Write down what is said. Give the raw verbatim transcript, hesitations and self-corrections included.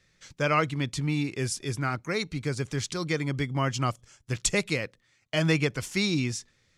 that argument to me is is not great, because if they're still getting a big margin off the ticket and they get the fees,